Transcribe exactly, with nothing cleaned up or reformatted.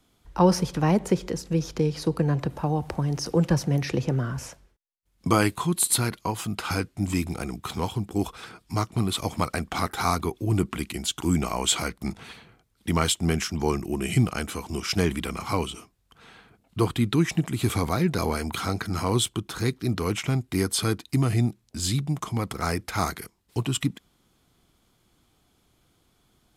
Aussicht, Weitsicht ist wichtig, sogenannte Powerpoints und das menschliche Maß. Bei Kurzzeitaufenthalten wegen einem Knochenbruch mag man es auch mal ein paar Tage ohne Blick ins Grüne aushalten. Die meisten Menschen wollen ohnehin einfach nur schnell wieder nach Hause. Doch die durchschnittliche Verweildauer im Krankenhaus beträgt in Deutschland derzeit immerhin sieben Komma drei Tage. Und es gibt